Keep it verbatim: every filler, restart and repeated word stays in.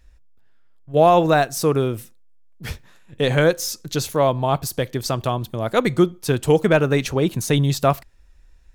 while that sort of, it hurts just from my perspective sometimes, be like, it'll be good to talk about it each week and see new stuff.